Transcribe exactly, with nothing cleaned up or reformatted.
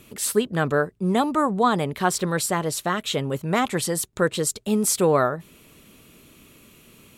Sleep Number, number one in customer satisfaction with mattresses purchased in-store.